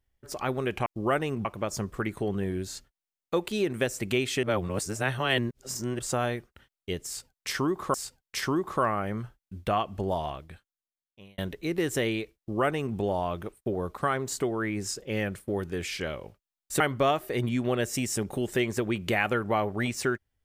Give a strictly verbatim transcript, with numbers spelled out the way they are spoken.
So I want to talk running talk about some pretty cool news. Oki investigation about what's this site? It's true true crime dot blog. And it is a running blog for crime stories and for this show. So I'm Buff, and you want to see some cool things that we gathered while researching